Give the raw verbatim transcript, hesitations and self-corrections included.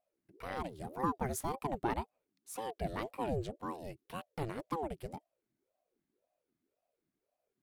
Car எவ்வளவு பழசா இருக்குன்னு பாரு. சீட்டெல்லாம் கிழிஞ்சு போய் கெட்ட நாத்தம் அடிக்குது.